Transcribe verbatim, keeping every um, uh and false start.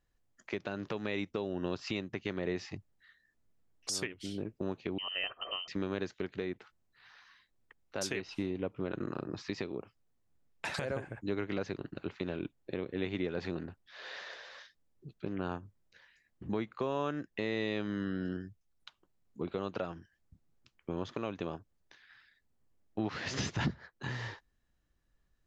qué tanto mérito uno siente que merece, ¿no? Sí, Como que, "Uf, sí me merezco el crédito". Tal sí. vez sí, la primera, no, no estoy seguro. Pero yo creo que la segunda, al final e- elegiría la segunda. Pues nada, voy con, em, voy con otra. Vamos con la última. Uf, esta está.